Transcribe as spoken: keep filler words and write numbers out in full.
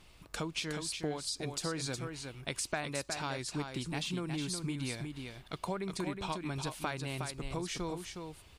Culture, sports, and tourism expanded ties with the national news media. According to the Department of Finance proposal